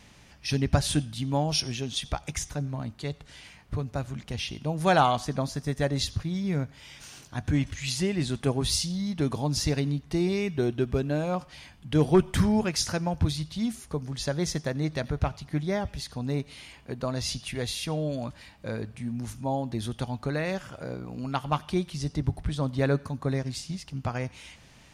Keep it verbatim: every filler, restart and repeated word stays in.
Je n'ai pas ceux de dimanche, je ne suis pas extrêmement inquiète pour ne pas vous le cacher. Donc voilà, c'est dans cet état d'esprit euh, un peu épuisé, les auteurs aussi, de grande sérénité, de, de bonheur, de retour extrêmement positif. Comme vous le savez, cette année est un peu particulière puisqu'on est dans la situation euh, du mouvement des auteurs en colère. Euh, on a remarqué qu'ils étaient beaucoup plus en dialogue qu'en colère ici, ce qui me paraît